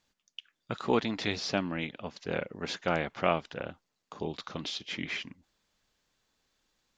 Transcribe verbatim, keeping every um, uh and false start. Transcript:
According to his summary of the "Russkaya Pravda" called Constitution.